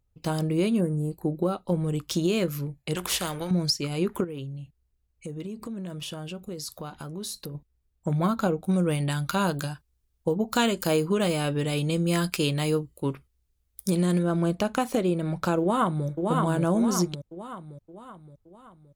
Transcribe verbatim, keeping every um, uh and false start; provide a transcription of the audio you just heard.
Entando y'enyonyi kugwa omuri Kyiv erikushangwa omunsi ya Ukraine ebiri ikumi na mushanju okwezi kwa Augusito omwaka rukumi rwenda nkaaga obu kare Kayihura yabaire aine emyaka ena y'obukuru. Nyina nibamweta Catherine Mukarwamo omwana w'omuzigi